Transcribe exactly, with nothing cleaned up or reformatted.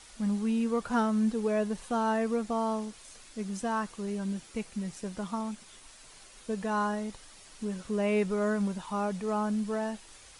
when we were come to where the thigh revolves exactly on the thickness of the haunch, the guide, with labor and with hard-drawn breath,